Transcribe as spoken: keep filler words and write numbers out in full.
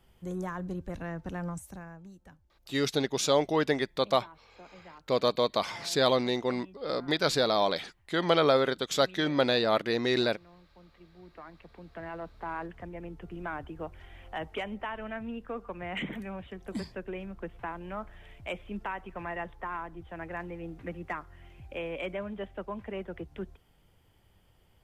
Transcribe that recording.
degli alberi per, per la nostra vita. Just niin kuin se on kuitenkin, tota, tota, tota, siellä on niin kuin, mitä siellä oli? Kymmenellä yrityksellä kymmenen jardia miller. Anche appunto nella lotta al cambiamento climatico. Eh, piantare un amico, come abbiamo scelto questo claim quest'anno, è simpatico ma in realtà dice una grande verità eh, ed è un gesto concreto che tutti